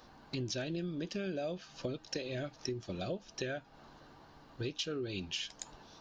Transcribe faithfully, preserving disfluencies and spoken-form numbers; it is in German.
In seinem Mittellauf folgte er dem Verlauf der Rachel Range.